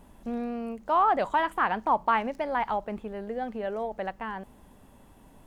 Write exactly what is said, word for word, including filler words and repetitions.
อืมก็เดี๋ยวค่อยรักษากันต่อไปไม่เป็นไรเอาเป็นทีละเรื่องทีละโรคไปละกัน